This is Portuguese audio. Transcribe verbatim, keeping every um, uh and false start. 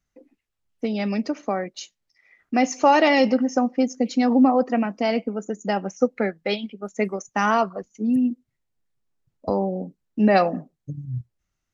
Sim, é muito forte. Mas fora a educação física, tinha alguma outra matéria que você se dava super bem, que você gostava, assim? Ou não?